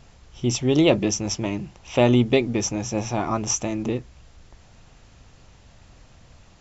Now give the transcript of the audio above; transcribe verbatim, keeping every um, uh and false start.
He's really a businessman, fairly big business as I understand it.